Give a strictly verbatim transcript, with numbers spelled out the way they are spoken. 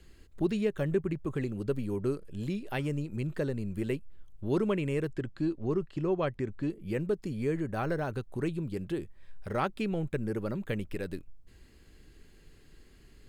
புதிய கண்டுபிடிப்புகளின் உதவியோடு லி அயனி மின்கலனின் விலை ஒரு மணி நேரத்திற்கு ஒரு கிலோவாட்டிற்கு எண்பத்து ஏழு டாலராகக் குறையும் என்று ராக்கி மவுண்டன் நிறுவனம் கணிக்கிறது.